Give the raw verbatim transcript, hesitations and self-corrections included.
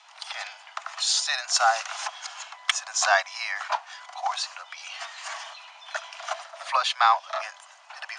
You can sit inside, sit inside here. Of course, it'll be flush mount. Again, it'll be